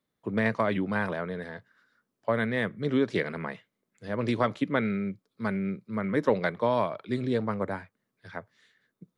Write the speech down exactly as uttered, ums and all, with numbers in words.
คุณแม่ก็อายุมากแล้วเนี่ยนะฮะเพราะนั้นเนี่ยไม่รู้จะเถียงกันทำไมนะฮะบางทีความคิดมันมันมันไม่ตรงกันก็เลี่ยงๆบ้างก็ได้นะครับ